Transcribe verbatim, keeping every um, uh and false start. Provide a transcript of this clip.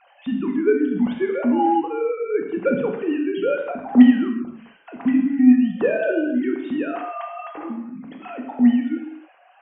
Si donc les amis, vous c'est vraiment euh, qui est pas surprise, et ben un quiz, un quiz musical, mais aussi un, un quiz